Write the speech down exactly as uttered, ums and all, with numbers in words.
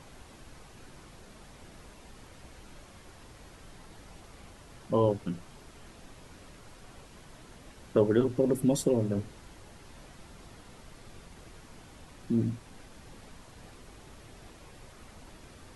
اه. طب ليه بتاخده في مصر ولا إيه؟ مم.